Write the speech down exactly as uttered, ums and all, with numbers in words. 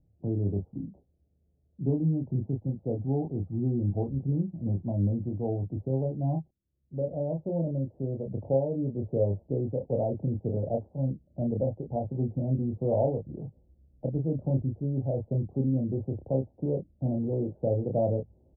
later this week. Building a consistent schedule is really important to me, and it's my major goal with the show right now. But I also want to make sure that the quality of the show stays at what I consider excellent and the best it possibly can be for all of you. Episode twenty-three has some pretty ambitious parts to it, and I'm really excited about it.